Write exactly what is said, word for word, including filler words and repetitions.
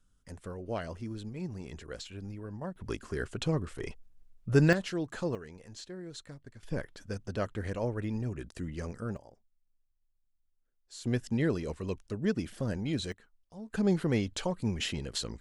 and for a while he was mainly interested in the remarkably clear photography, the natural coloring and stereoscopic effect that the doctor had already noted through young Ernol. Smith nearly overlooked the really fine music, all coming from a talking machine of some